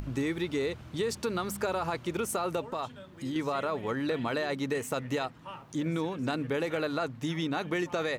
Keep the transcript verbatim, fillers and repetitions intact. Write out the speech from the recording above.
ದೇವ್ರಿಗೆ ಎಷ್ಟು ನಮಸ್ಕಾರ ಹಾಕಿದ್ರು ಸಾಲ್ದಪ್ಪ. ಈ ವಾರ ಒಳ್ಳೆ ಮಳೆ ಆಗಿದೆ ಸದ್ಯ. ಇನ್ನು ನನ್ ಬೆಳೆಗಳೆಲ್ಲ ದಿವಿನಾಗ್ ಬೆಳಿತವೆ.